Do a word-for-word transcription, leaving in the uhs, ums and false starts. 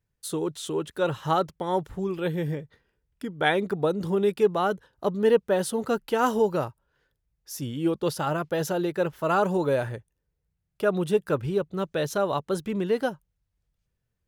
सोच सोचकर हाथ पाँव फूल रहे हैं कि बैंक बंद होने के बाद अब मेरे पैसों का क्या होगा। सीईओ तो सारा पैसा लेकर फरार हो गया है। क्या मुझे कभी अपना पैसा वापस भी मिलेगा?